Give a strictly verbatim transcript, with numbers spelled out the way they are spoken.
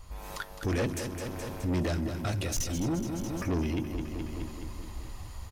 Paulette, Mesdames Acassine, Chloé,